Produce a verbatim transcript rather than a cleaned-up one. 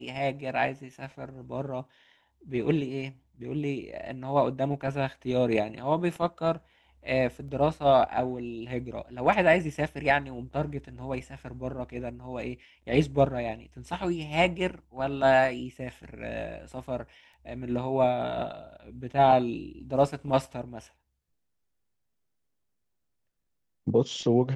يهاجر، عايز يسافر بره، بيقول لي ايه، بيقول لي ان هو قدامه كذا اختيار. يعني هو بيفكر آه، في الدراسة او الهجرة. لو واحد عايز يسافر يعني ومتارجت ان هو يسافر بره كده، ان هو ايه، يعيش بره، يعني تنصحه يهاجر ولا يسافر آه، سفر آه، من اللي هو بتاع دراسة ماستر مثلا؟ بص، وجهة